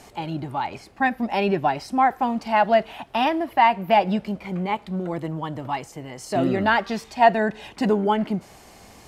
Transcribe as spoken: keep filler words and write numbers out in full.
any device. Print from any device, smartphone, tablet, and the fact that you can connect more than one device to this. So mm. you're not just tethered to the one computer.